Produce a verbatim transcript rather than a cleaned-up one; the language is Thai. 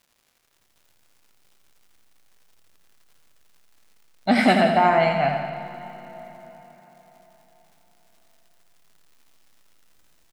ได้ค่ะ